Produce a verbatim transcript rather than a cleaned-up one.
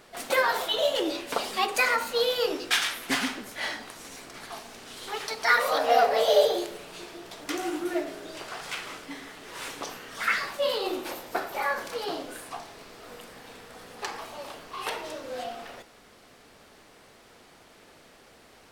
Dolphin! A dolphin! Where's the dolphin movie? Dolphins! Dolphins!